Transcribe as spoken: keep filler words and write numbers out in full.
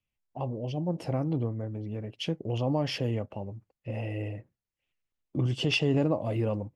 Abi o zaman trende dönmemiz gerekecek. O zaman şey yapalım. Ee, ülke şeylerini ayıralım.